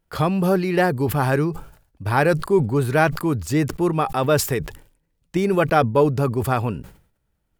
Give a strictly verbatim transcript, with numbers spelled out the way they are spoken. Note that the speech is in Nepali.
खम्भलिडा गुफाहरू भारतको गुजरातको जेतपुरमा अवस्थित तिनवटा बौद्ध गुफा हुन्।